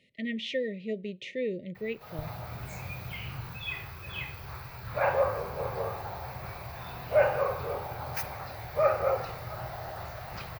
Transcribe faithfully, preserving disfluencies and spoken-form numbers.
and I'm sure he'll be true and grateful.